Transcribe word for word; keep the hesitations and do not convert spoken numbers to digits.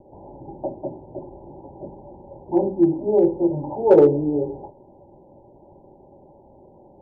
Once you hear some chord, you